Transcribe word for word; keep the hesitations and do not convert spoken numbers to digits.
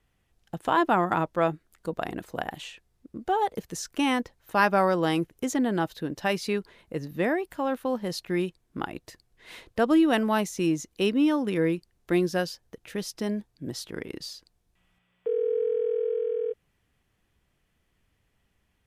A five-hour opera go by in a flash. But if the scant five-hour length isn't enough to entice you, its very colorful history might. W N Y C's Amy O'Leary brings us the Tristan Mysteries.